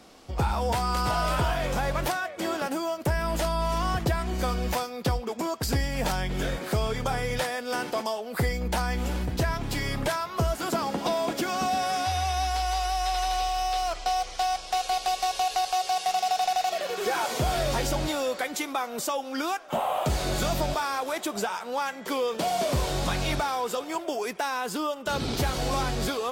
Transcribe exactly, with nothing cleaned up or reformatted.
Bão hòa hay bắn phát như làn hương theo gió, chẳng cần phần trong đụng bước di hành, khơi bay lên lan tỏa mộng khinh thành, chẳng chìm đắm ở giữa dòng ô chưa. Hãy sống như cánh chim bằng sông lướt, giữa phong ba quế trục dạ ngoan cường, mạnh y bào giống nhúm bụi tà dương, tâm trạng loạn giữa